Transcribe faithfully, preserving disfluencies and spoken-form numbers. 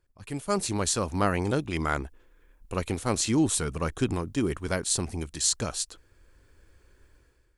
I can fancy myself marrying an ugly man, but I can fancy also that I could not do it without something of disgust.